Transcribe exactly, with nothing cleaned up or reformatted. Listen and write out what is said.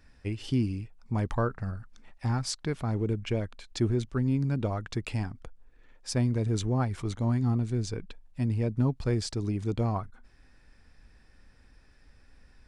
He, my partner, asked if I would object to his bringing the dog to camp, saying that his wife was going on a visit and he had no place to leave the dog.